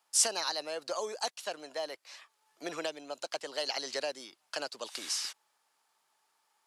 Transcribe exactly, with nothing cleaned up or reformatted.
سنة على ما يبدو أو أكثر من ذلك من هنا من منطقة الغيل على الجرادي قناة بلقيس.